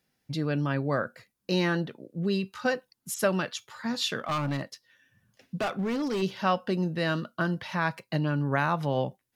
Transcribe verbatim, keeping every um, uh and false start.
doing my work. And we put so much pressure on it, but really helping them unpack and unravel